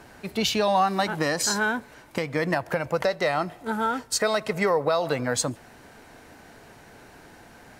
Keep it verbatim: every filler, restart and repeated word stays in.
Safety shield on like uh, this. Uh-huh. Okay, good. Now, kind of put that down. Uh-huh. It's kind of like if you were welding or something.